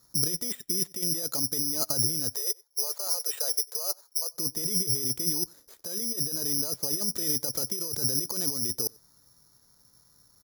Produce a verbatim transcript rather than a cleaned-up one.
British East India ಕಂಪನಿಯ ಅಧೀನತೆ, ವಸಾಹತುಶಾಹಿತ್ವ ಮತ್ತು ತೆರಿಗೆ ಹೇರಿಕೆಯು ಸ್ಥಳೀಯ ಜನರಿಂದ ಸ್ವಯಂ ಪ್ರೇರಿತ ಪ್ರತಿರೋಧದಲ್ಲಿ ಕೊನೆಗೊಂಡಿತು.